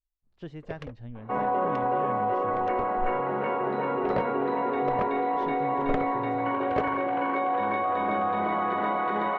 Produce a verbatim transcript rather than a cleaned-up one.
这些家庭成员在二零一二年时候事件就被收藏。